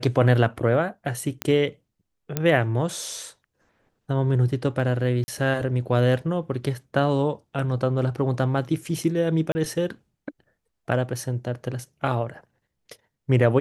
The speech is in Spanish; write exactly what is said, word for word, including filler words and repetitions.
que poner la prueba, así que veamos. Dame un minutito para revisar mi cuaderno porque he estado anotando las preguntas más difíciles a mi parecer para presentártelas ahora. Mira, voy